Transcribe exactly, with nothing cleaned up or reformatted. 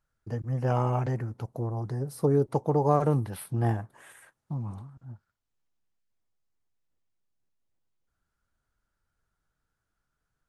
で見られるところで、そういうところがあるんですね。うん。